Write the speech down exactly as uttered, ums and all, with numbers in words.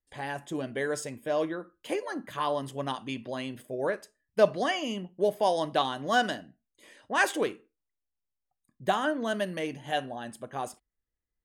path to embarrassing failure, Caitlin Collins will not be blamed for it. The blame will fall on Don Lemon. Last week, Don Lemon made headlines because